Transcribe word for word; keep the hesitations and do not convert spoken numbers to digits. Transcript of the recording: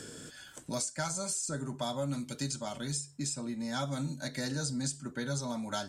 Les cases s'agrupaven en petits barris i s'alineaven aquelles més properes a la muralla.